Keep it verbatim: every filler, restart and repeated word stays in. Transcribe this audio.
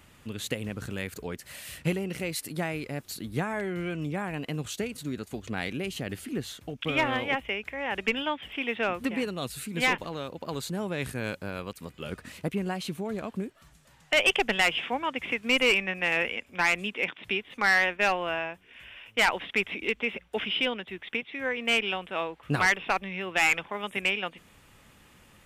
onder een steen hebben geleefd ooit. Helene de Geest, jij hebt jaren, jaren en nog steeds doe je dat volgens mij. Lees jij de files op... Uh, ja, ja, zeker. Ja, de binnenlandse files ook. De ja. binnenlandse files ja. op, alle, op alle snelwegen. Uh, wat, wat leuk. Heb je een lijstje voor je ook nu? Uh, ik heb een lijstje voor me, want ik zit midden in een, uh, nou ja, niet echt spits, maar wel... Uh, Ja, of spits, het is officieel natuurlijk spitsuur in Nederland ook. Nou. Maar er staat nu heel weinig hoor, want in Nederland